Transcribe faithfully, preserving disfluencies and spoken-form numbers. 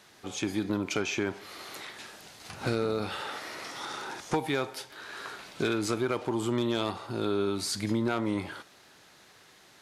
W jednym czasie powiat zawiera porozumienia z gminami